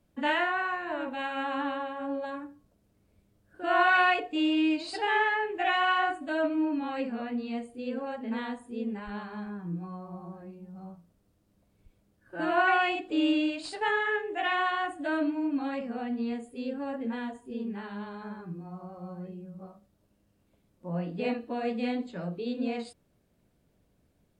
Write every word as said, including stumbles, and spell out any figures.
dávala. Choď ty švandra z domu mojho, nie si hodná syna mojho. Choď ty švandra z domu mojho, nie si hodná syna mojho. Pôjdem, pôjdem, čo by neš